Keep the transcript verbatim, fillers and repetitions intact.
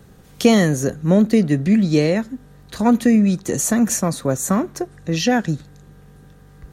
quinze montée de Bullières, trente-huit, cinq cent soixante, Jarry